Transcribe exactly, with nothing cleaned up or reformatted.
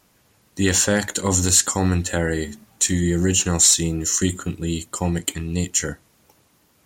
The effect of this commentary to the original scene frequently comic in nature.